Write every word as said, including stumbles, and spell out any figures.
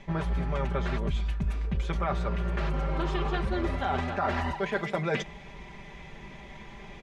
męskich moją wrażliwość. Przepraszam. To się czasem zdarza. Tak, to się jakoś tam leczy.